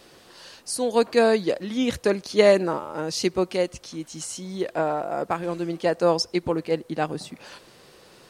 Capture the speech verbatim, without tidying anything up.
Son recueil Lire Tolkien euh, chez Pocket, qui est ici, euh, paru en deux mille quatorze et pour lequel il a reçu